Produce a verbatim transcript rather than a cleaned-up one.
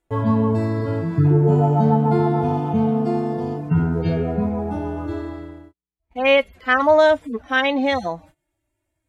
Hey, it's Kamala from Pine Hill.